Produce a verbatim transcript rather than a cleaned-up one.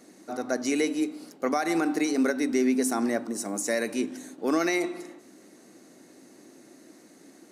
तथा जिले की प्रभारी मंत्री इमरती देवी के सामने अपनी समस्याएं रखी। उन्होंने